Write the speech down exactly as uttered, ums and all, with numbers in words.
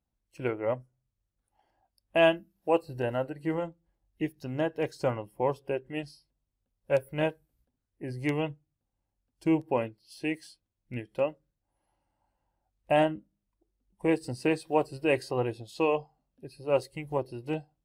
kilogram. And what is the another given? If the net external force, that means F net is given two point six Newton. And question says what is the acceleration? So it is asking what is the